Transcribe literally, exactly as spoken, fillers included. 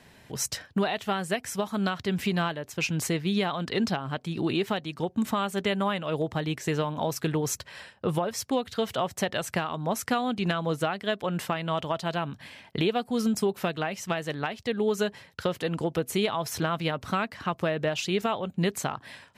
Nur etwa sechs Wochen nach dem Finale zwischen Sevilla und Inter hat die UEFA die Gruppenphase der neuen Europa-League-Saison ausgelost. Wolfsburg trifft auf Z S K A Moskau, Dinamo Zagreb und Feyenoord Rotterdam. Leverkusen zog vergleichsweise leichte Lose, trifft in Gruppe C auf Slavia Prag, Hapoel Beersheva und Nizza.